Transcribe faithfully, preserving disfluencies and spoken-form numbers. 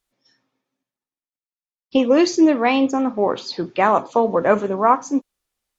He loosened the reins on the horse, who galloped forward over the rocks and